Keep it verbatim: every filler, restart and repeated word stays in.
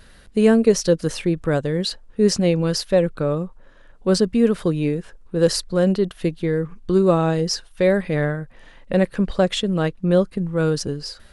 The youngest of the three brothers, whose name was Ferko, was a beautiful youth, with a splendid figure, blue eyes, fair hair, and a complexion like milk and roses.